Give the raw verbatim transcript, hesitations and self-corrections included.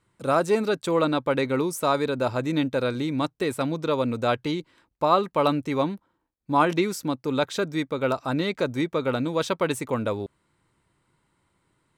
ರಾಜೇಂದ್ರ ಚೋಳನ ಪಡೆಗಳು ಸಾವಿರದ ಹದಿನೆಂಟರಲ್ಲಿ ಮತ್ತೆ ಸಮುದ್ರವನ್ನು ದಾಟಿ, ಪಾಲ್ ಪಳಂತಿವಂ, ಮಾಲ್ಡೀವ್ಸ್ ಮತ್ತು ಲಕ್ಷದ್ವೀಪಗಳ ಅನೇಕ ದ್ವೀಪಗಳನ್ನು ವಶಪಡಿಸಿಕೊಂಡವು.